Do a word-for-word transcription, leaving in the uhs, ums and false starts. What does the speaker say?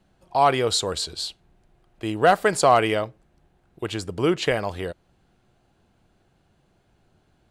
audio sources. The reference audio, which is the blue channel here,